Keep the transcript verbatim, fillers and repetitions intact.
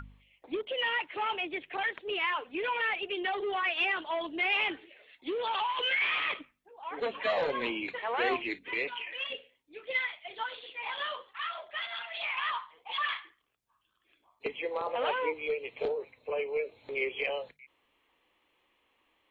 You cannot come and just curse me out. You don't even know who I am, old man. You old man! Who are you? What's calling me, you crazy bitch? You cannot. It's all you can say hello. Oh, come over here. Oh, did your mama not give you any toys to play with when you was young?